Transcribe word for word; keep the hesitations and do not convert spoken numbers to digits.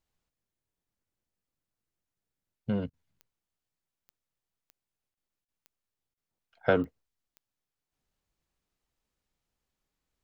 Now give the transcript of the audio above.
مم. حلو.